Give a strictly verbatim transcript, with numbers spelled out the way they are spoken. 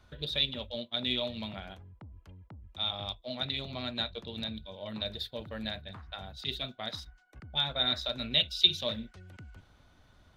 ko sa inyo kung ano yung mga uh, kung ano yung mga natutunan ko or na-discover natin sa season pass para sa next season